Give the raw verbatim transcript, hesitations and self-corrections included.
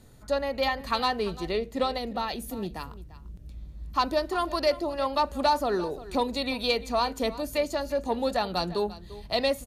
발전에 대한 강한 의지를 드러낸 바 있습니다. 한편 트럼프 대통령과 불화설로 경질 위기에 처한 제프 세션스 법무장관도 엠에스